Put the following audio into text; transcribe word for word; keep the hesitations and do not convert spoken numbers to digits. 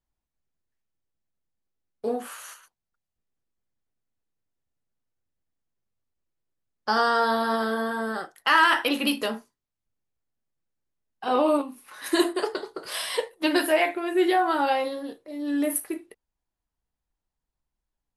Uf. Ah, ah, el grito. Uf. Yo no sabía cómo se llamaba el, el escritor.